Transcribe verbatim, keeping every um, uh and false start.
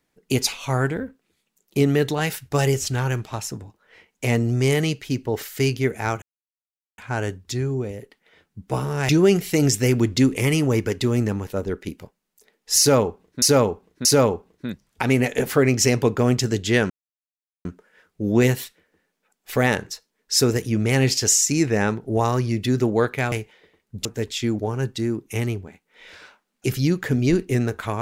It's harder in midlife, but it's not impossible. And many people figure out how to do it by doing things they would do anyway, but doing them with other people. So, so, so, I mean, for an example, going to the gym with friends so that you manage to see them while you do the workout that you want to do anyway. If you commute in the car,